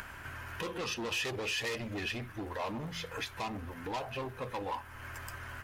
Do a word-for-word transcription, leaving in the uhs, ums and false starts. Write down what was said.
Totes les seves sèries i programes estan doblats al català.